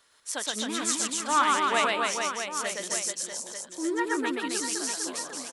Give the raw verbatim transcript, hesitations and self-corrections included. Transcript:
Such nasty, dry ways, said the whistle, will never make you successful.